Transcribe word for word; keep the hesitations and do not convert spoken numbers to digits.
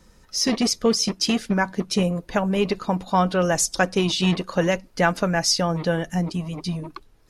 Ce dispositif marketing permet de comprendre la stratégie de collecte d'informations d'un individu.